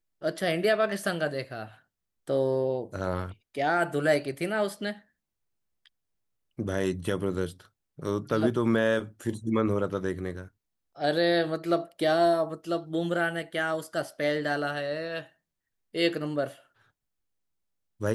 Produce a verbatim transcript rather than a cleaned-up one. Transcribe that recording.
अच्छा, इंडिया पाकिस्तान का देखा तो हाँ क्या धुलाई की थी ना उसने। भाई जबरदस्त। तो तभी मतलब, तो मैं फिर से मन हो रहा था देखने का। अरे मतलब क्या, मतलब बुमराह ने क्या उसका स्पेल डाला है। एक नंबर। भाई